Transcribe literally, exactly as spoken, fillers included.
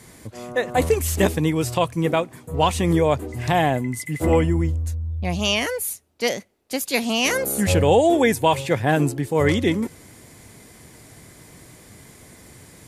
I think Stephanie was talking about washing your hands before you eat. Your hands? D- just your hands? You should always wash your hands before eating.